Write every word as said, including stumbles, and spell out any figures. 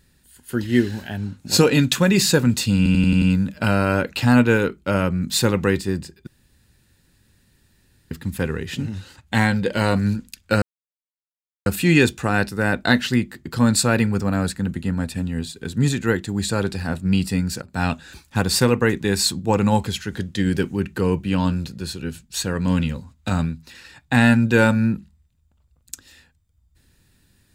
for you? And what? So in twenty seventeen, uh, Canada um, celebrated the Confederation, mm. and um, uh, a few years prior to that, actually coinciding with when I was going to begin my tenure as, as music director, we started to have meetings about how to celebrate this, what an orchestra could do that would go beyond the sort of ceremonial. Um, and um,